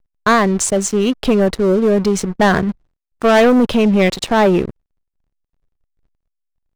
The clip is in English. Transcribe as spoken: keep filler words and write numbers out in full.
And, says he, King O'Toole, you're a decent man, for I only came here to try you.